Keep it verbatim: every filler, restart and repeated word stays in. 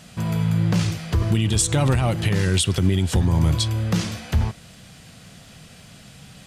when you discover how it pairs with a meaningful moment.